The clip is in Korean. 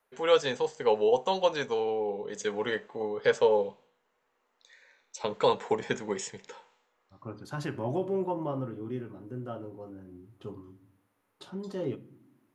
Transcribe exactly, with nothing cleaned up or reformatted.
뿌려진 소스가 뭐 어떤 건지도 이제 모르겠고 해서 잠깐 보류해 두고 있습니다. 아, 그렇죠. 사실 먹어본 것만으로 요리를 만든다는 거는 좀 천재